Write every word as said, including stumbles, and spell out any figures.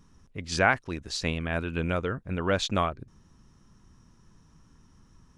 "Exactly the same," added another, and the rest nodded.